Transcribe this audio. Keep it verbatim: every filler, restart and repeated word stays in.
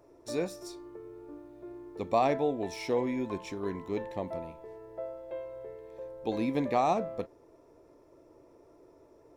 exists, the Bible will show you that you're in good company. Believe in God, but